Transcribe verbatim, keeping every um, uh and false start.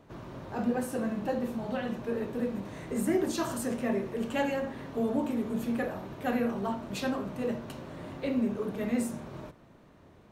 قبل بس ما نمتد في موضوع التريتمنت، ازاي بتشخص الكارير؟ الكارير هو ممكن يكون فيه كارير، الله مش انا قلت لك ان الاورجانيزم